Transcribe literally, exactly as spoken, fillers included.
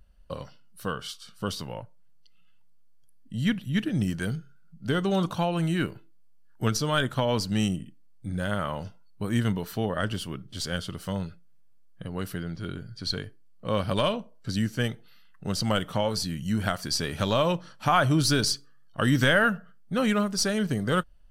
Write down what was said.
Oh, first, first of all, you you didn't need them. They're the ones calling you. When somebody calls me now, well, even before, I just would just answer the phone and wait for them to, to say, oh, hello? Because you think when somebody calls you, you have to say, hello? Hi, who's this? Are you there? No, you don't have to say anything. They're